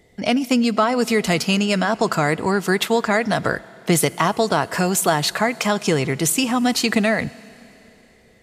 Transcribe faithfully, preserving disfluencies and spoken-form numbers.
anything you buy with your titanium Apple Card or virtual card number. Visit apple dot co slash card calculator to see how much you can earn.